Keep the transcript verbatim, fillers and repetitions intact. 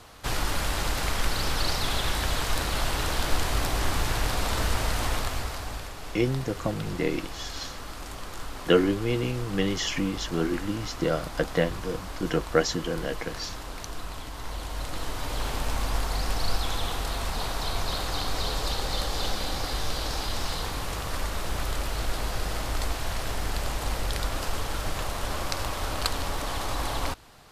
In the coming days, the remaining ministries will release their addenda to the President's address.